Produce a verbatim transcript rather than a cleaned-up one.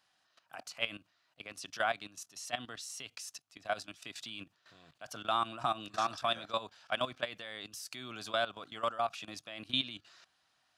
at ten against the Dragons, December sixth, two thousand fifteen. Mm. That's a long, long, long time ago. I know we played there in school as well, but your other option is Ben Healy.